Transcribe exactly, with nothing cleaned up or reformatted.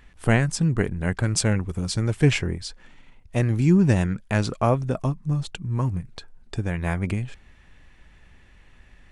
France and Britain are concerned with us in the fisheries, and view them as of the utmost moment to their navigation.